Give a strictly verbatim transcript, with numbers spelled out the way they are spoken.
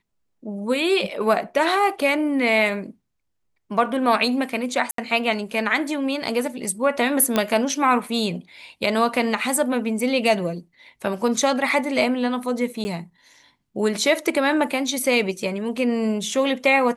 ووقتها كان آه، برضو المواعيد ما كانتش احسن حاجة، يعني كان عندي يومين اجازة في الاسبوع تمام بس ما كانوش معروفين. يعني هو كان حسب ما بينزل لي جدول، فما كنتش قادرة احدد الايام اللي انا فاضية فيها. والشيفت كمان ما كانش ثابت، يعني ممكن الشغل بتاعي